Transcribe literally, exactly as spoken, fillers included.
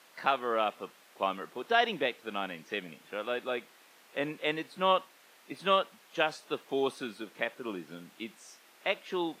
cover up a climate report dating back to the nineteen seventies, right? Like, like, and and it's not it's not just the forces of capitalism. It's actual